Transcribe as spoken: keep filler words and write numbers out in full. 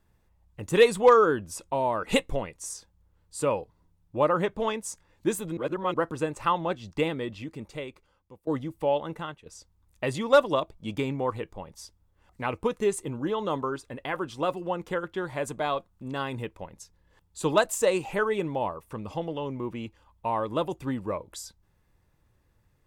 And today's words are hit points. So, what are hit points? This is the Weatherman represents how much damage you can take before you fall unconscious. As you level up, you gain more hit points. Now to put this in real numbers, an average level one character has about nine hit points. So let's say Harry and Marv from the Home Alone movie are level three rogues.